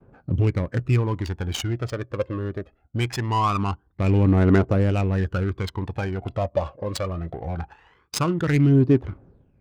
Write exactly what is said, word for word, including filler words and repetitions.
Muita on etiologiset eli syitä selittävät myytit, miksi maailma tai luonnonilmiö tai eläinlaji tai yhteiskunta tai joku tapa on sellainen kuin on. Sankarimyytit